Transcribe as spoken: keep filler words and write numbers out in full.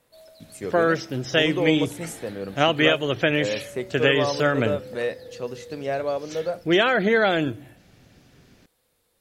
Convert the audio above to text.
first and save me, I'll be able to finish today's sermon. We are here on